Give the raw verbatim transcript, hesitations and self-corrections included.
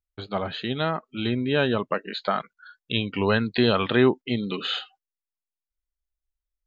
des de la Xina, l'Índia i el Pakistan, incloent-hi el riu Indus.